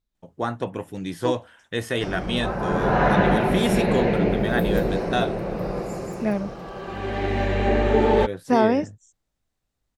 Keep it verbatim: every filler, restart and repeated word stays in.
o cuánto profundizó ese aislamiento a nivel físico, pero también a nivel mental. Claro. Pero sí, ¿Sabes?